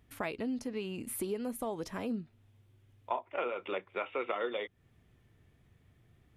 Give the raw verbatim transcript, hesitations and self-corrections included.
frightening to be seeing this all the time. Oh, like, this is our, like,